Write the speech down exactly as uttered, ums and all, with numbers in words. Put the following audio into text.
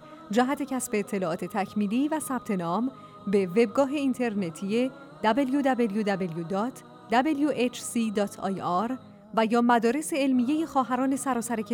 جهت کسب اطلاعات تکمیلی و ثبت نام به وبگاه اینترنتی دبلیو دبلیو دبلیو دات دبلیو اچ سی دات آی آر و یا مدارس علمیه خواهران سراسر